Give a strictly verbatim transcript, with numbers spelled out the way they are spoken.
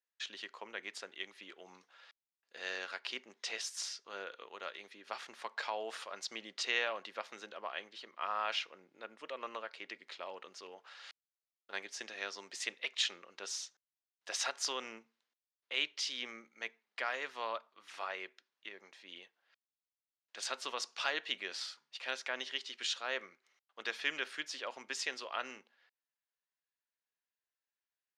kommen, da geht es dann irgendwie um äh, Raketentests äh, oder irgendwie Waffenverkauf ans Militär und die Waffen sind aber eigentlich im Arsch und dann wird auch noch eine Rakete geklaut und so. Und dann gibt es hinterher so ein bisschen Action und das, das hat so ein A-Team MacGyver-Vibe irgendwie. Das hat so was Pulpiges. Ich kann das gar nicht richtig beschreiben. Und der Film, der fühlt sich auch ein bisschen so an,